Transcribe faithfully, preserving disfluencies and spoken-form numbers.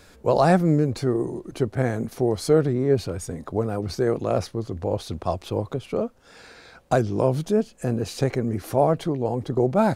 Well, I haven't been to Japan for thirty years, I think. When I was there last with the Boston Pops Orchestra, I loved it, and it's taken me far too long to go back.